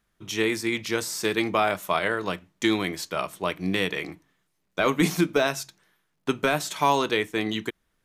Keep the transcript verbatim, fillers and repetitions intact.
Jay-Z just sitting by a fire, like doing stuff, like knitting. That would be the best, the best holiday thing you could